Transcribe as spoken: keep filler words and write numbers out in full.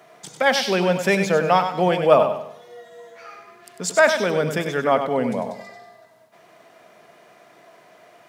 especially when things are not going well. Especially when things are not going well.